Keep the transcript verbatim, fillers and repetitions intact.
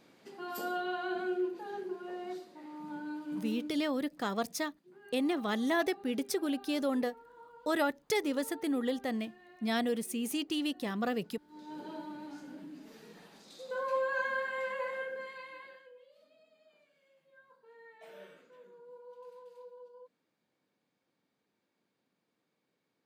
വീട്ടിലെ ഒരു കവർച്ച എന്നെ വല്ലാതെ പിടിച്ചു കുലുക്കിയതോണ്ട് ഒരൊറ്റ ദിവസത്തിനുള്ളിൽ തന്നെ ഞാൻ ഒരു C C T V camera വെക്കും.